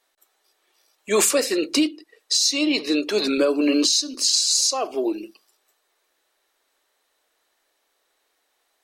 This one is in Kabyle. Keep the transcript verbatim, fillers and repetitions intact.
Yufa-tent-id ssirident udmawen-nsent s ṣṣabun.